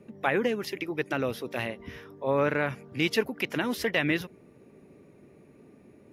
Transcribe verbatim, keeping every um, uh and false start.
biodiversity को कितना loss होता है और नेचर को कितना उससे डैमेज